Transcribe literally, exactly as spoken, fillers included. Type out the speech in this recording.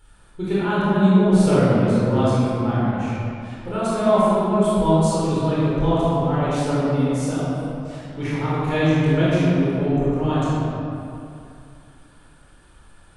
We can add many more ceremonies arising from marriage, but as they are for the most part such as make a part of the marriage ceremony itself, we shall have occasion to mention them with more propriety.